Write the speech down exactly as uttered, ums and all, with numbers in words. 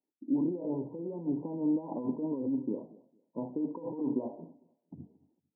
Urriaren seian izanen da aurtengo edizioa, Gasteizko Foru Plazan.